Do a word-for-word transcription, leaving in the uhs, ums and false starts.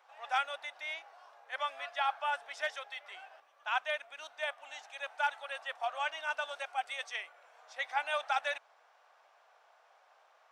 প্রধান অতিথি এবং মির্জা আব্বাস বিশেষ অতিথি, তাদের বিরুদ্ধে পুলিশ গ্রেফতার করে যে ফরওয়ার্ডিং আদালতে পাঠিয়েছে, সেখানেও তাদের